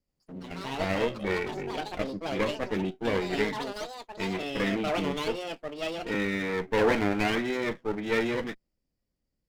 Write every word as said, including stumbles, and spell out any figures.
encantado de, de asistir a esta película de ir en estreno incluso. Eh, pero bueno, nadie podía ir